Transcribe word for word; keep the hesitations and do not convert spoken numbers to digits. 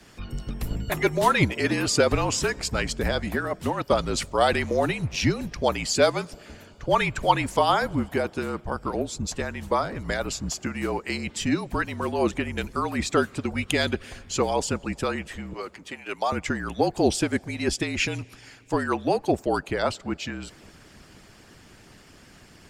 And good morning. It is seven oh six. Nice to have you here up north on this Friday morning, June twenty-seventh, twenty twenty-five. We've got uh, Parker Olson standing by in Madison Studio A two. Brittany Merlot is getting an early start to the weekend, so I'll simply tell you to uh, continue to monitor your local Civic Media station for your local forecast, which is